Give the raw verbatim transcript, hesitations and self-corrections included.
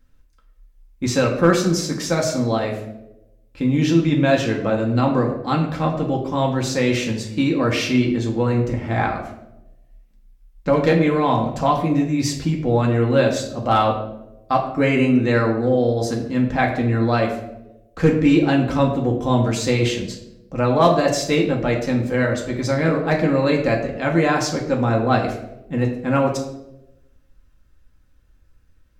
He said, a person's success in life can usually be measured by the number of uncomfortable conversations he or she is willing to have. Don't get me wrong, talking to these people on your list about upgrading their roles and impact in your life could be uncomfortable conversations. But I love that statement by Tim Ferriss, because I can, I can relate that to every aspect of my life. And it, and I know it's